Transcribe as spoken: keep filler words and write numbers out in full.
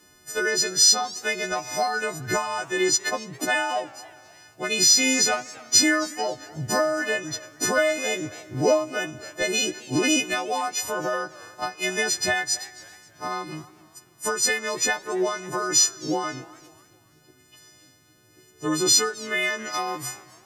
There isn't something in the heart of God that is compelled when he sees a tearful, burdened, praying woman that he leaves. Now watch for her uh, in this text. Um, First Samuel chapter one, verse one. There was a certain man of